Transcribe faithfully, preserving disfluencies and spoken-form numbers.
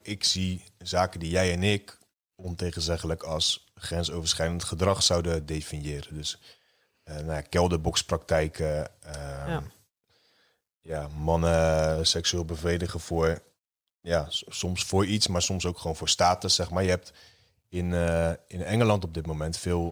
ik zie zaken die jij en ik ontegenzeggelijk als grensoverschrijdend gedrag zouden definiëren. Dus uh, nou ja, kelderbokspraktijken, uh, ja. ja, mannen seksueel bevredigen voor, ja, soms voor iets, maar soms ook gewoon voor status, zeg maar. Je hebt in, uh, in Engeland op dit moment veel